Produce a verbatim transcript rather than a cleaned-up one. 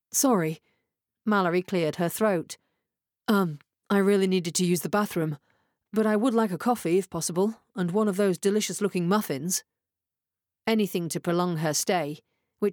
Sorry. Mallory cleared her throat. Um, I really needed to use the bathroom, but I would like a coffee if possible, and one of those delicious-looking muffins. Anything to prolong her stay, which